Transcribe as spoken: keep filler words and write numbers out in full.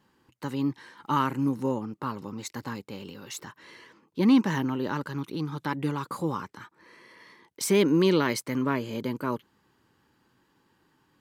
tavin Art Nouveaun palvomista taiteilijoista, ja niinpä hän oli alkanut inhota Delacroixta. Se, millaisten vaiheiden kautta